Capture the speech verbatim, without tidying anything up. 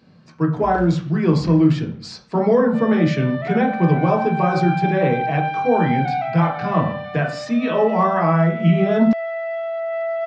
requires real solutions. For more information, connect with a wealth advisor today at corient dot com. That's C O R I E N T